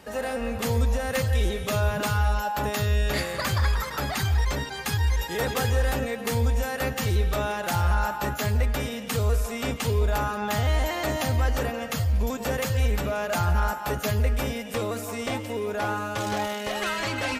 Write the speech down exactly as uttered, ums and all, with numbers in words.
बजरंग गुजर की बारात, ये बजरंग गुजर की बारात, चंडकी जोशीपुरा में बजरंग गुजर की बारात, चंडकी जोशीपुरा में।